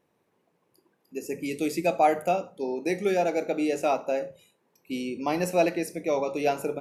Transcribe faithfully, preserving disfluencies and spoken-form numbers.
जैसे कि ये तो इसी का पार्ट था, तो देख लो यार अगर कभी ऐसा आता है कि माइनस वाले केस में क्या होगा, तो ये आंसर